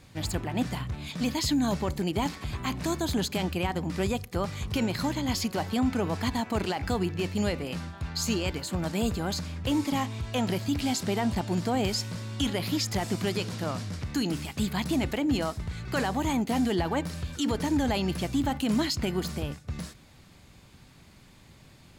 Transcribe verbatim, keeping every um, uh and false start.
nuestro planeta, le das una oportunidad a todos los que han creado un proyecto que mejora la situación provocada por la COVID diecinueve. Si eres uno de ellos, entra en recicla esperanza punto es y registra tu proyecto. Tu iniciativa tiene premio. Colabora entrando en la web y votando la iniciativa que más te guste.